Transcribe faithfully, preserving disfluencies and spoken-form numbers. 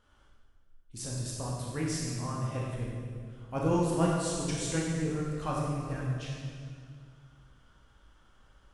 He sent his thoughts racing on ahead of him. Are those lights which are striking the earth causing any damage?